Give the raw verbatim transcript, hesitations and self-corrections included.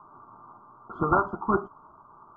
So that's a quick